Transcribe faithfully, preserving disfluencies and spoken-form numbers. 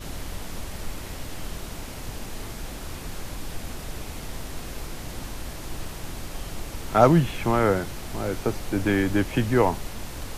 Ah oui, ouais, ouais, ouais, ça c'était des, des figures.